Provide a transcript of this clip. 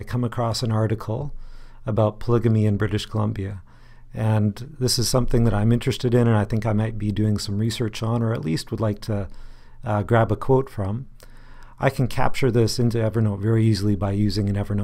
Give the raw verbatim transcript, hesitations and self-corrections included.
I come across an article about polygamy in British Columbia. And this is something that I'm interested in and I think I might be doing some research on, or at least would like to uh, grab a quote from. I can capture this into Evernote very easily by using an Evernote